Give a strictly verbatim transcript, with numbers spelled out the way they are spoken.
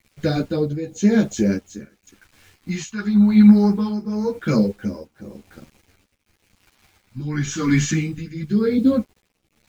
tata odvede cea, cea, cea, cea. I stavi mu imu oba, oba oka, oka, oka, oka. Moli soli se individuei dot,